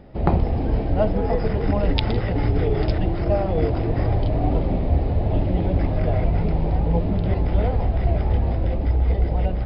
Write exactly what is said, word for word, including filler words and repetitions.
Là, je veux pas complètement lâcher parce que je sais que ça, euh, avec les jeunes, c'est que ça, on en peut faire peur.